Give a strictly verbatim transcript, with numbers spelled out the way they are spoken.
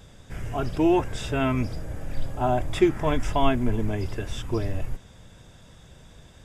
I bought um, a two point five millimeter square